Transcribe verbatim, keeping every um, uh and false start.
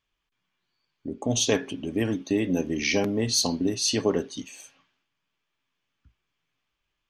Le concept de vérité n'avait jamais semblé si relatif.